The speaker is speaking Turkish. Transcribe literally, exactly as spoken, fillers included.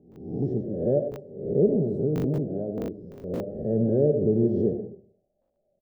Emre Demirci.